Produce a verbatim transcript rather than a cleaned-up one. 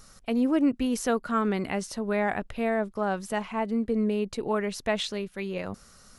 And you wouldn't be so common as to wear a pair of gloves that hadn't been made to order specially for you.